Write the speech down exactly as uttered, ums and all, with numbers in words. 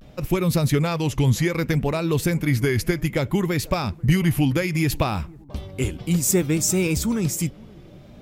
Fueron sancionados con cierre temporal los centros de estética Curve Spa, Beautiful Day Spa. El I C B C es una institución